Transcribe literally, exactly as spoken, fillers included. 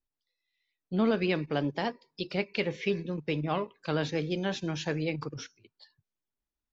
No l'havien plantat i crec que era fill d'un pinyol que les gallines no s'havien cruspit.